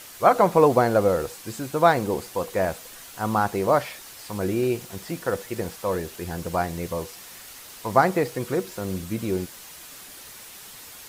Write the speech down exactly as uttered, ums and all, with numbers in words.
Welcome fellow wine lovers, this is the Wine Ghost podcast. I'm Mate Vash, sommelier and seeker of hidden stories behind the wine labels. For wine tasting clips and video